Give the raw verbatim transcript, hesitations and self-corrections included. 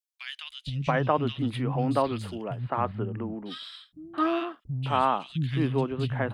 白刀子进去，红刀子出来，杀死了露露。啊，他据说就是开